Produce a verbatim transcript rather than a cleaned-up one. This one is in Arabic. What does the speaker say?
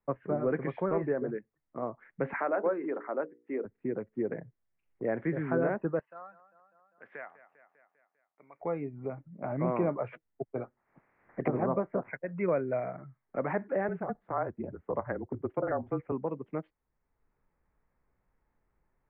طب وبوريك طب الشيطان كويس بيعمل ده. ايه. اه بس حالات كتيره، كويس. حالات كتيره كتيره كتيره يعني. يعني في الحلقة سيزونات بتبقى ساعة. ساعه. طب ما كويس ده، يعني ممكن اه ابقى اشوفه كده. انت بتحب بالظبط. بس الحاجات دي ولا؟ انا بحب يعني ساعات ساعات يعني الصراحه، يعني كنت بتفرج على مسلسل برضه في نفس